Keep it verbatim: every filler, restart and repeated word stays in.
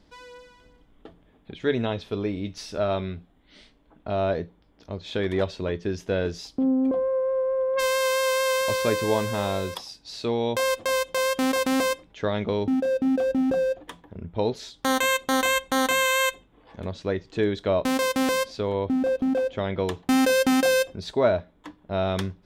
It's really nice for leads. Um, uh, it, I'll show you the oscillators. There's oscillator one has saw, triangle, and pulse. And oscillator two's got saw, triangle, and square. Um,